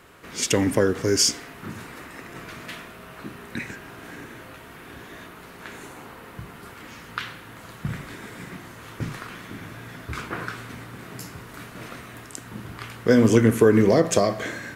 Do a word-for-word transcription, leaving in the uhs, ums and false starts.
stone fireplace. If anyone's looking for a new laptop,